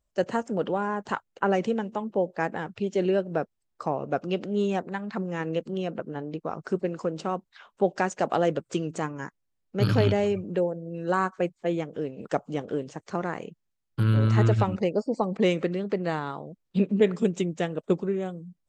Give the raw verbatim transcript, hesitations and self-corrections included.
แต่ถ้าสมมติว่าถ้าอะไรที่มันต้องโฟกัสอ่ะพี่จะเลือกแบบขอแบบเงียบๆนั่งทำงานเงียบๆแบบนั้นดีกว่าคือเป็นคนชอบโฟกัสกับอะไรแบบจริงจังอ่ะไม่ค่อยได้โดนลากไปไปอย่างอื่นกับอย่างอื่นสักเท่าไหร่เออถ้าจะฟังเพลงก็คือฟังเพลงเป็นเรื่องเป็นราวเป็นคนจริงจังกับทุกเรื่อง